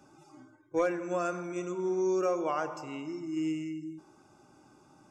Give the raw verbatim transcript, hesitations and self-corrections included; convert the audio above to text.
والمؤمن روعتي